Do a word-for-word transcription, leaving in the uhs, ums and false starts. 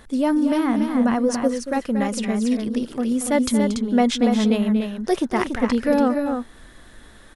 The young man whom I was with recognized her immediately, for he said to me, mentioning her name, "Look at that pretty girl."